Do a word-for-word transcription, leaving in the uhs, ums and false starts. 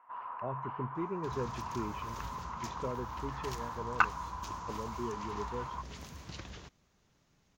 After completing his education, he started teaching economics at Columbia University.